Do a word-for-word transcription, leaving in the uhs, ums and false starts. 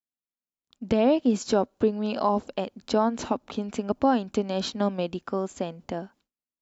Derek is dropping me off at Johns Hopkins Singapore International Medical Centre